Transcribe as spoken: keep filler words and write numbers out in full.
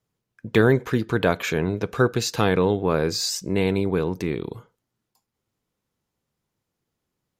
During pre-production, the purpose title was "Nanny Will Do".